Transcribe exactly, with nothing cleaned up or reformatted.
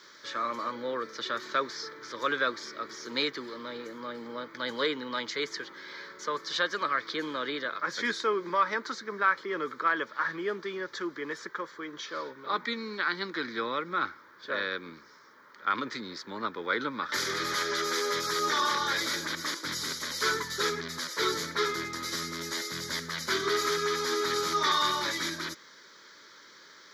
Sean an mórach tá sé fós sa gholivhaus agus sa méadú nine léinú nine chaser. So tá sé duna haar cin á ríide. As fiú so má hentas go mleachlíon go gaiileh aithníon daoine tú bíon is a cofuin seo. A bíon aithníon go leor ma. Amantí níos móna ba bhaileach.